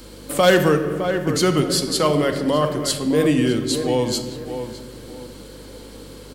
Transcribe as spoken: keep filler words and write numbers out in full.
Favourite favourite exhibits at Salamaker Markets for many years was